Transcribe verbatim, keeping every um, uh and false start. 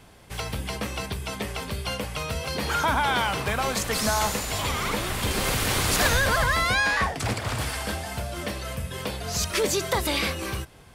하하,出直してきな。しくじったぜ。